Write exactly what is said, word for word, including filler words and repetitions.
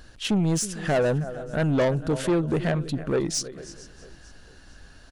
She missed Helen and longed to fill the empty place.